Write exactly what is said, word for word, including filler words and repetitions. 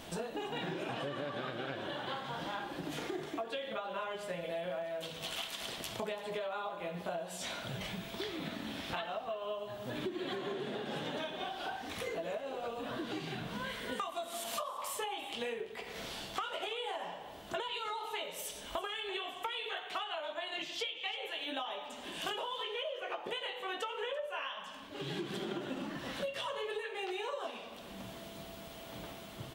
I'm joking about the marriage thing, you know. I um, probably have to go out again first. Hello. Hello. Oh, for fuck's sake, Luke! I'm here! I'm at your office! I'm wearing your favourite colour! I'm playing those shit games that you liked! I'm holding these like a pinnock from a Don Lewis ad! You can't even look me in the eye!